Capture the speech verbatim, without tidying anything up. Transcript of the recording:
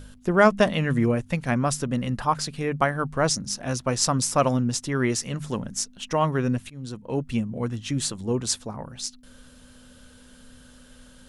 Throughout that interview, I think I must have been intoxicated by her presence, as by some subtle and mysterious influence, stronger than the fumes of opium or the juice of lotus flowers.